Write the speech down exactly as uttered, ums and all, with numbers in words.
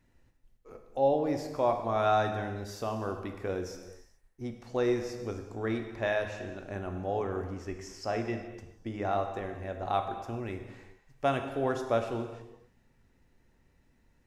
always caught my eye during the summer because he plays with great passion and a motor. He's excited to be out there and have the opportunity. He's been a core special